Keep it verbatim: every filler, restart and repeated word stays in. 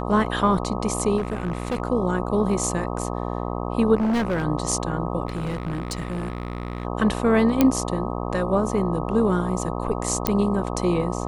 light-hearted deceiver and fickle like all his sex, he would never understand what he had meant to her. And for an instant there was in the blue eyes a quick stinging of tears.